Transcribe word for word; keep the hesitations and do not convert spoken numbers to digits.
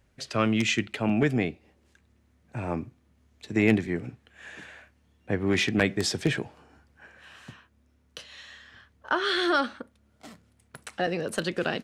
Next time you should come with me um, to the interview, and maybe we should make this official. Ah, I don't think that's such a good idea.